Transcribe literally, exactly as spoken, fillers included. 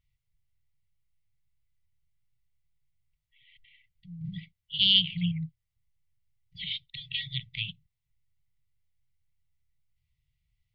एक दिन कुछ तो क्या करते